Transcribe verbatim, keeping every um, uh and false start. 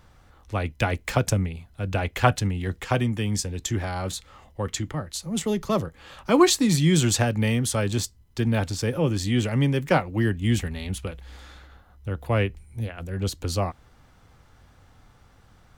like dichotomy, a dichotomy. You're cutting things into two halves or two parts. That was really clever. I wish these users had names, so I just didn't have to say, oh, this user. I mean, they've got weird usernames, but they're quite, yeah, they're just bizarre.